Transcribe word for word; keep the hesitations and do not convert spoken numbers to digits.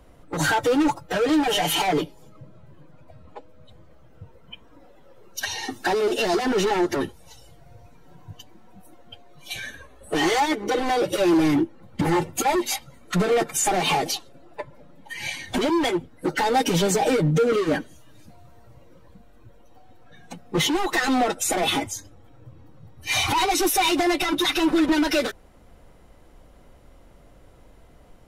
وخاطيني وقطعولي ونرجع في حالي. قال لي الإعلام وجناه طول، وعاد درنا الإعلام النهار الثالث درنا التصريحات من القناة الجزائرية الدولية. وشنو وقع مور التصريحات؟ علاش السعيد انا كنطلع كنقول بنا ما كيدخل